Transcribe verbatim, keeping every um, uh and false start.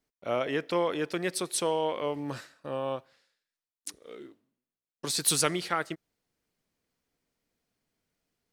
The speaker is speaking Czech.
Je to, je to něco, co um, uh, prostě co zamíchá tím